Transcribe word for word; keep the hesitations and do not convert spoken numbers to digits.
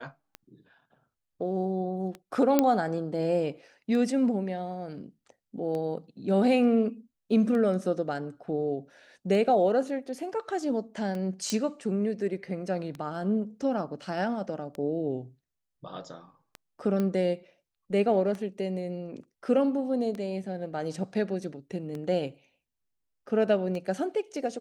어 그런 건 아닌데 요즘 보면 뭐 여행 인플루언서도 많고 내가 어렸을 때 생각하지 못한 직업 종류들이 굉장히 많더라고. 다양하더라고. 맞아. 그런데 내가 어렸을 때는 그런 부분에 대해서는 많이 접해 보지 못했는데 그러다 보니까 선택지가